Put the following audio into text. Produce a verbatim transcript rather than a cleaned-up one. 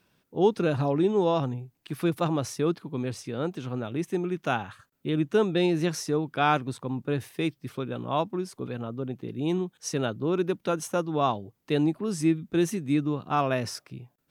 Outra, Raulino Orne, que foi farmacêutico, comerciante, jornalista e militar. Ele também exerceu cargos como prefeito de Florianópolis, governador interino, senador e deputado estadual, tendo inclusive presidido a Alesc.